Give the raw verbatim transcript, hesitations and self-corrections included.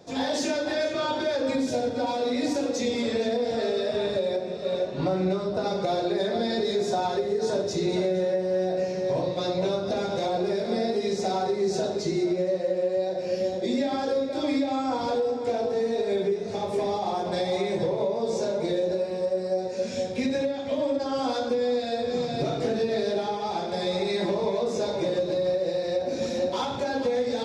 बाबे की सरदारी सच्ची है, मनो ता गल मेरी सारी सच्ची है, ओ मनो ता गल मेरी सारी सच्ची है। यार तू यार कदे भी खफा नहीं हो सके किधरे उना दे बखरे